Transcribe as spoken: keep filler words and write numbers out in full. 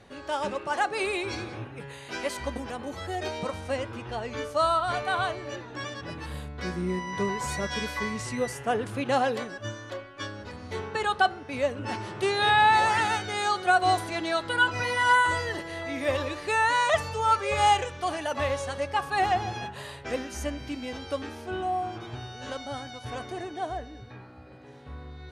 Para mí es como una mujer profética y fatal, pidiendo el sacrificio hasta el final. Pero también tiene otra voz, tiene otra piel, y el gesto abierto de la mesa de café, el sentimiento en flor, la mano fraternal.